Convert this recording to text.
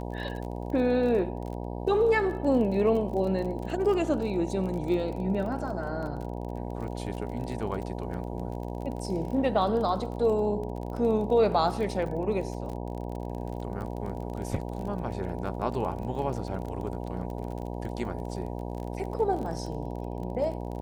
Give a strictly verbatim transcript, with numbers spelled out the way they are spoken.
그 똠얌꿍 이런 거는 한국에서도 요즘은 유, 유명하잖아. 그렇지, 좀 인지도가 있지 똠얌꿍은. 그치. 근데 나는 아직도 그거의 맛을 잘 모르겠어. 똠얌꿍은 그 새콤한 맛이랬나? 나도 안 먹어봐서 잘 모르거든. 똠얌꿍은 듣기만 했지. 새콤한 맛인데